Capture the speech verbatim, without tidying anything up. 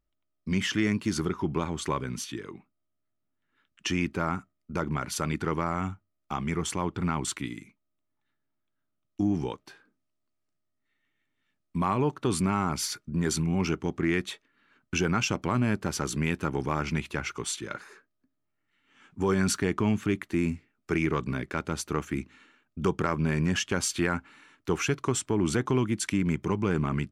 Myšlienky z vrchu blahoslavenstiev. Číta Dagmar Sanitrová a Miroslav Trnavský. Úvod. Málo kto z nás dnes môže poprieť, že naša planéta sa zmieta vo vážnych ťažkostiach. Vojenské konflikty, prírodné katastrofy, dopravné nešťastia, to všetko spolu s ekologickými problémami